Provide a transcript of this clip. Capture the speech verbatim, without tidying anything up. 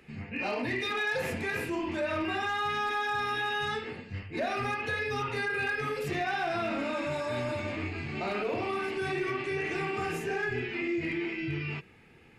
La única vez que supe amar y ahora tengo que renunciar a lo más bello que jamás sentí.